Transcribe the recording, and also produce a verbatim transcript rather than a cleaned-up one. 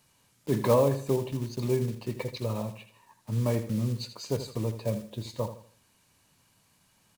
The guy thought he was a lunatic at large and made an unsuccessful attempt to stop.